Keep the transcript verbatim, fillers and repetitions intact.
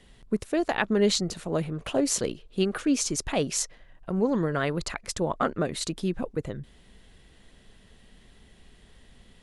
With further admonition to follow him closely, he increased his pace, and Wilmer and I were taxed to our utmost to keep up with him.